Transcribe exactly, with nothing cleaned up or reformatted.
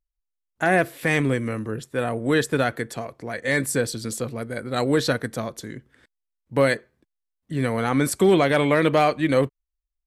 I have family members that I wish that I could talk to, like ancestors and stuff like that, that I wish I could talk to. But, you know, when I'm in school, I got to learn about, you know,